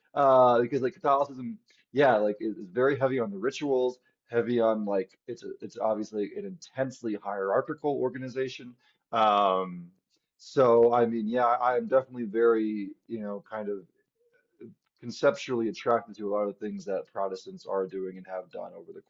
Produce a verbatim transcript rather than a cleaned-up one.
Uh, because like Catholicism, yeah, like it- it's very heavy on the rituals, heavy on like it's a, it's obviously an intensely hierarchical organization. Um, so I mean, yeah, I am definitely very, you know, kind of conceptually attracted to a lot of the things that Protestants are doing and have done over the